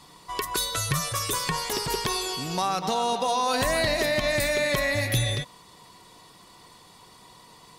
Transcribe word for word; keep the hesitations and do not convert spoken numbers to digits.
Madhav हे